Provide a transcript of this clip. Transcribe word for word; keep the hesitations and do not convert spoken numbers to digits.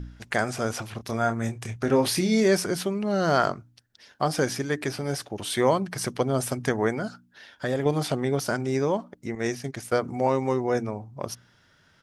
Cansa desafortunadamente, pero sí es, es una, vamos a decirle que es una excursión que se pone bastante buena. Hay algunos amigos han ido y me dicen que está muy, muy bueno.